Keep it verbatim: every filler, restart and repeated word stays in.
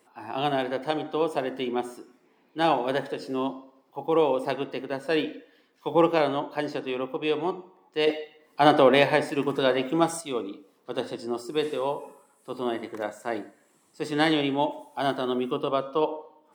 あがなわれた民とされています。なお、私たちの心を探ってくださり、心からの感謝と喜びを持ってあなたを礼拝することができますように、私たちのすべてを整えてください。そして何よりもあなたの御言葉と